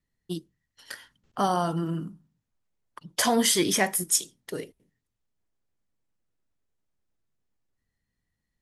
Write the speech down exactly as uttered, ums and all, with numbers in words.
嗯，充实一下自己。对，